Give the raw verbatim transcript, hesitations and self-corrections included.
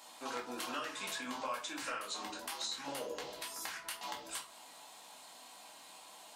ninety-two by two thousand, small.